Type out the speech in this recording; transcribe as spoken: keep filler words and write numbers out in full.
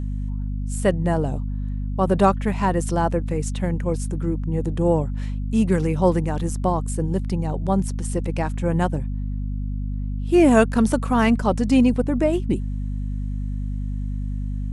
said Nello, while the doctor had his lathered face turned towards the group near the door, eagerly holding out his box and lifting out one specific after another. "Here comes the crying contadini with her baby."